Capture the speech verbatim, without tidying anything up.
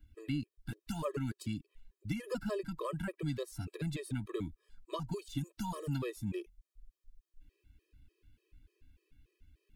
పెద్ద ఆర్డర్ వచ్చి దీర్ఘకాలిక కాంట్రాక్ట్ మీద సంతకం చేసినప్పుడు మాకు ఎంతో ఆనందం వేసింది.